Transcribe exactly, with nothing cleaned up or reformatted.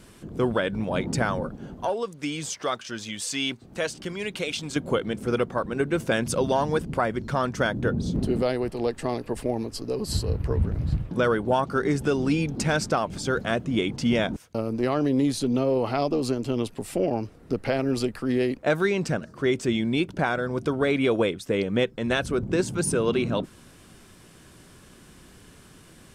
The Red and White Tower. All of these structures you see test communications equipment for the Department of Defense along with private contractors. To evaluate the electronic performance of those uh, programs. Larry Walker is the lead test officer at the A T F. Uh, the Army needs to know how those antennas perform, the patterns they create. Every antenna creates a unique pattern with the radio waves they emit, and that's what this facility helps.